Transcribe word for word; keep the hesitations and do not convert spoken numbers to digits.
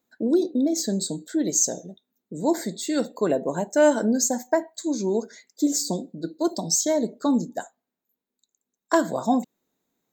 Oui, mais ce ne sont plus les seuls. Vos futurs collaborateurs ne savent pas toujours qu'ils sont de potentiels candidats. Avoir envie.